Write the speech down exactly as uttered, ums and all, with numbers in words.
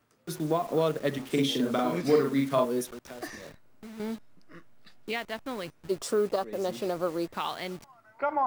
there's a lot, a lot of education about what a recall is for Tesla. Mm-hmm. Yeah, definitely. The true definition of a recall. And come on.